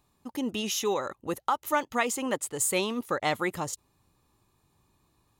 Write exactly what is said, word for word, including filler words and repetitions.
you can be sure with upfront pricing that's the same for every customer.